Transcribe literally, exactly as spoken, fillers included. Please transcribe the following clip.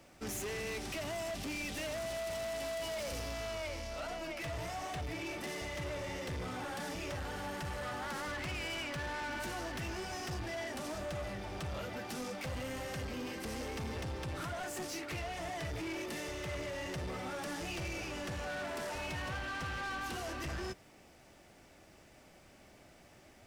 से कह भी दे, अब कह भी दे माहिया, जो दिल में हो अब तू कह भी दे, हाँ सच कह भी दे माहिया, जो दिल